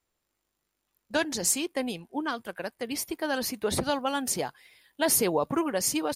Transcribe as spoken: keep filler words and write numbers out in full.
Doncs ací tenim una altra característica de la situació del valencià: la seua progressiva